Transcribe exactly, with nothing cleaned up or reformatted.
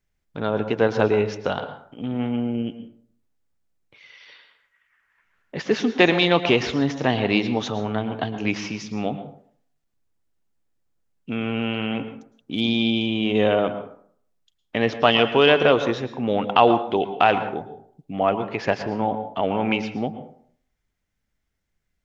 Bueno, a ver qué tal sale esta. Mm, este es un término que es un extranjerismo, o sea, un an- anglicismo. Mm, y eh, en español podría traducirse como un auto algo, como algo que se hace uno a uno mismo.